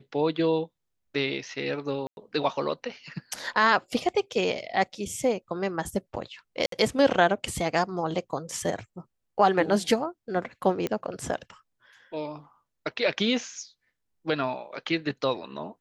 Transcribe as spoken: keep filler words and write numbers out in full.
pollo, de cerdo, de guajolote. Ah, fíjate que aquí se come más de pollo. E- Es muy raro que se haga mole con cerdo, o al menos Uh, yo no lo he comido con cerdo. oh, Aquí, aquí es, bueno, aquí es de todo, ¿no?